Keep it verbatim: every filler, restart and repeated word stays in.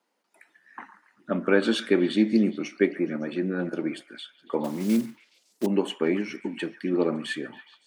Empreses que visitin i prospectin amb agenda d'entrevistes, com a mínim, un dels països objectiu de la missió.